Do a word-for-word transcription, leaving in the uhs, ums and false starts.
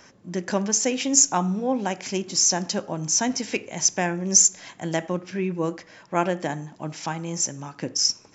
The conversations are more likely to center on scientific experiments and laboratory work rather than on finance and markets.